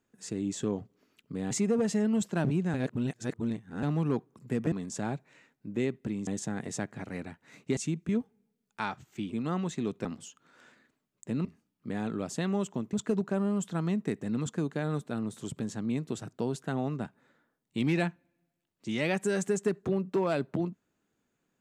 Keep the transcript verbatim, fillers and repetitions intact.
se hizo. Así debe ser nuestra vida. Hagámoslo, debe comenzar de esa, esa carrera. Y al principio, afirmamos y lo tenemos. Tenemos, vean, lo hacemos, tenemos que educar a nuestra mente, tenemos que educar a, nuestra, a nuestros pensamientos, a toda esta onda. Y mira, si llegaste hasta este punto, al punto